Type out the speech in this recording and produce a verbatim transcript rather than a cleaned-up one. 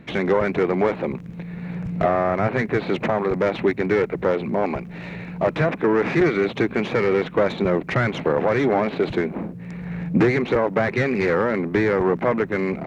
and go into them with them. Uh, and I think this is probably the best we can do at the present moment. Otepka refuses to consider this question of transfer. What he wants is to dig himself back in here and be a Republican